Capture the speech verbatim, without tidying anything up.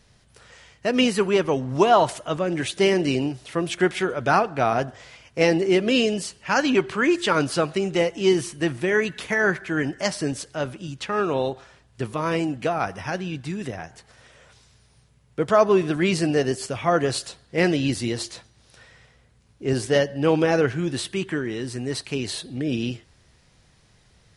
That means that we have a wealth of understanding from Scripture about God. And it means, how do you preach on something that is the very character and essence of eternal, divine God? How do you do that? But probably the reason that it's the hardest and the easiest is that no matter who the speaker is, in this case me,